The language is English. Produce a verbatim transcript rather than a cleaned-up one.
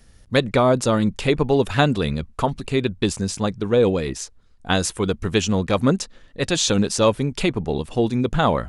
Red Guards are incapable of handling a complicated business like the railways. As for the provisional government, it has shown itself incapable of holding the power.